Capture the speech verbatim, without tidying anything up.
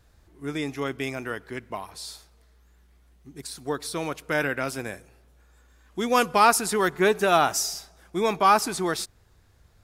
Really enjoy being under a good boss. It works so much better, doesn't it? We want bosses who are good to us. We want bosses who are